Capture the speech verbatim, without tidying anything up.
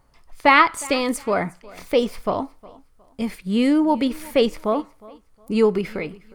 FAT stands for faithful. If you will be faithful, you will be free.